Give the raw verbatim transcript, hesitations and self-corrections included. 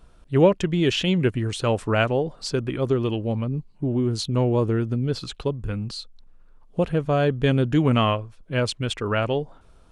"You ought to be ashamed of yourself, Rattle," said the other little woman, who was no other than Missus Clubpins. "What have I been a-doing of?" asked Mister Rattle.